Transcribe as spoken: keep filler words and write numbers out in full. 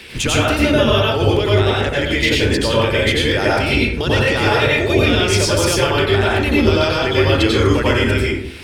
જાતિને મારા ફોન પર આ એપ્લિકેશન ઇન્સ્ટોલ કરી છે ત્યારથી મને ક્યારેય કોઈ નાની સમસ્યા માટે નાની મુલાકાત લેવાની જરૂર પડી નથી.